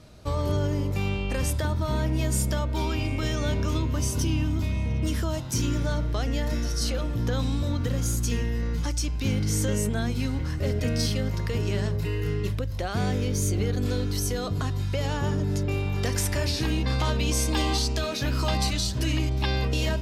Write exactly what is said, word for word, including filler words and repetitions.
Расставание с тобой было глупостью, не хватило понять в чем-то мудрости. А теперь сознаю это четко я и пытаюсь вернуть все опять. Так скажи, объясни, что же хочешь ты. Я